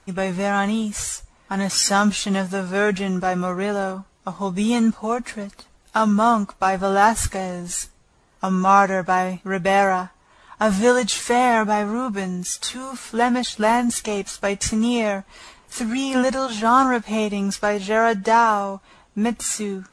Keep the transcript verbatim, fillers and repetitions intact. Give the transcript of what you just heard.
by Veronese, An Assumption of the Virgin by Murillo, a Holbein Portrait, a Monk by Velasquez, a Martyr by Ribera, a Village Fair by Rubens, two Flemish Landscapes by Teniers, three little genre paintings by Gerard Dow, Metsu,